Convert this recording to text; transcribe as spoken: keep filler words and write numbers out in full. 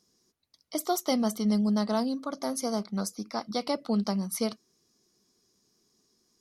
Estos temas tienen una gran importancia diagnóstica ya que apuntan a ciertas